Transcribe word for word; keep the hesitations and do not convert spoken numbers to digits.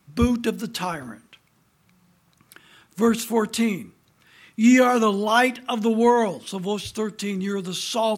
boot of the tyrant. Verse fourteen, ye are the light of the world. So verse thirteen, you're the salt